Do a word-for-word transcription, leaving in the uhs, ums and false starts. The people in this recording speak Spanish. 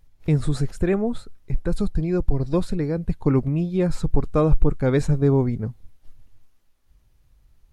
En sus extremos está sostenido por dos elegantes columnillas soportadas por cabezas de bovino.